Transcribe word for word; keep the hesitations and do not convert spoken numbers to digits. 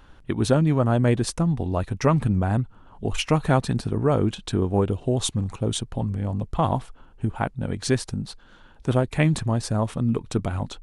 It was only when I made a stumble like a drunken man, or struck out into the road to avoid a horseman close upon me on the path, who had no existence, that I came to myself and looked about,